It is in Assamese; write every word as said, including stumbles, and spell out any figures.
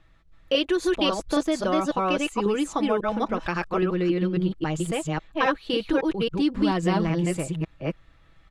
এইটো স্পষ্ট যে দৰ্শকে চিঞৰি সমৰ্থন প্ৰকাশ কৰিবলৈ অনুমতি পাইছে আৰু সেইটো অতি ভুৱা যেন লাগিছে।